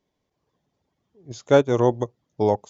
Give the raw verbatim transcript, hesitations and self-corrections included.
искать роблокс